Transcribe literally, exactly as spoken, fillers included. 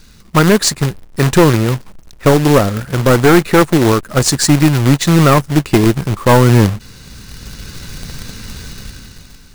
My Mexican, Antonio, held the ladder, and by very careful work I succeeded in reaching the mouth of the cave and crawling in.